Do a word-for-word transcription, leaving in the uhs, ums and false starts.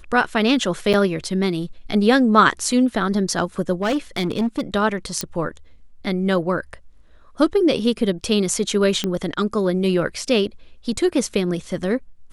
brought financial failure to many, and young Mott soon found himself with a wife and infant daughter to support, and no work. Hoping that he could obtain a situation with an uncle in New York State, he took his family thither,